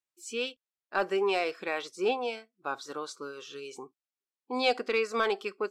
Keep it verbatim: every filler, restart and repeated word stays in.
детей от дня их рождения во взрослую жизнь. Некоторые из маленьких